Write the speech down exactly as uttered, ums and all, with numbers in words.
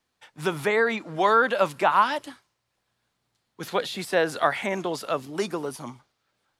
the very word of God with what she says are handles of legalism